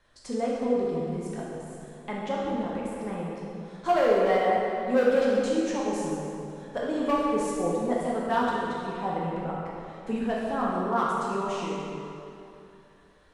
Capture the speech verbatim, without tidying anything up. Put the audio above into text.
to lay hold again of his cutlass, and jumping up exclaimed, "Hullo there! You are getting too troublesome. But leave off this sport and let's have a bout of it if you have any pluck, for you have found the last to your shoe."